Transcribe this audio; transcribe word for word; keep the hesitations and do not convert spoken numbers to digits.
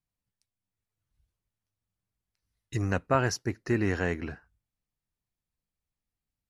Il n'a pas respecté les règles.